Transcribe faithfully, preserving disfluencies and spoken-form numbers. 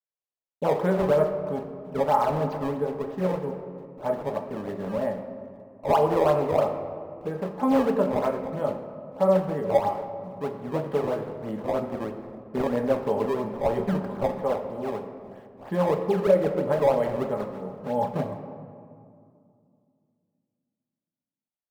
어, 그래서 내가 그, 내가 아는 장인들하고 치료도 가르쳐 받기로 예전에, 와, 어려워하는 거야. 그래서 평일부터 더 가르치면 사람들이, 와, 이거, 이것부터 가르쳐, 이거가지고 배워낸다고 어려운, 어려운 거 가르쳐갖고, 수영을 포기하겠으면 하려고 막 이러더라고. 어.